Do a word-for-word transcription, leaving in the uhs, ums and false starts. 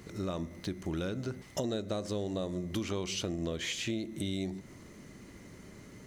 lamp typu L E D. One dadzą nam duże oszczędności i